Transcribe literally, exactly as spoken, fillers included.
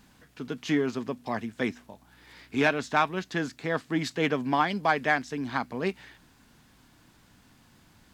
to the cheers of the party faithful. He had established his carefree state of mind by dancing happily